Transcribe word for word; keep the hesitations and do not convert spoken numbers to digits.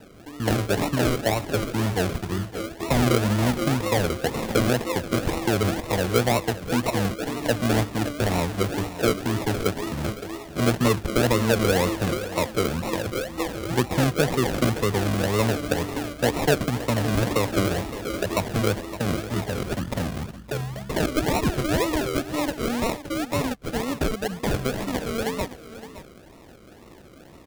University founded in nineteen twelve, the rest of the students had a live-out distinction of Matthew Stroud versus thirteen to fifteen, and was made further liberal attempts after himself. The contest is centered on the limit force that kept in front of Mitchell Field at the hundredth point he had campaigned.